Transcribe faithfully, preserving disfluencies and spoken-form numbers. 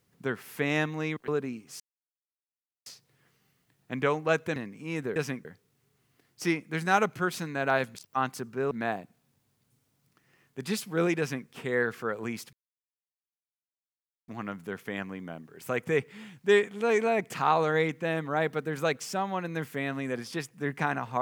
their family realities. And don't let them in either. Doesn't See, there's not a person that I've responsibility met that just really doesn't care for at least one of their family members. Like they, they, they like tolerate them, right? But there's like someone in their family that is just, they're kind of hard.